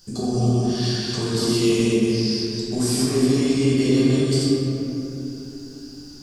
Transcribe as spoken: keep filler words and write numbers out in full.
Porque o filme ele, ele é meio que